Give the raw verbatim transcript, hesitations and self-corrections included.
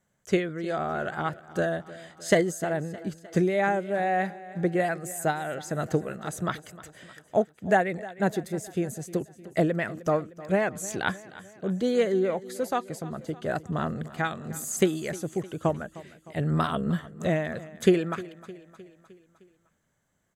tur gör att eh, kejsaren ytterligare begränsar senatorernas makt. Och där det naturligtvis finns ett stort element av rädsla. Och det är ju också saker som man tycker att man kan se så fort det kommer en man eh, till makt.